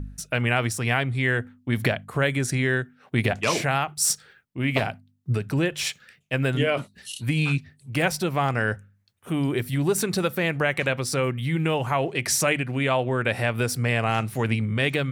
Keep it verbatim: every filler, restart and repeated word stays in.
I mean, obviously I'm here. We've got Craig is here. We got Yo. Chops. We got the Glitch. And then yeah. the guest of honor, who, if you listen to the Fan Bracket episode, you know how excited we all were to have this man on for the Mega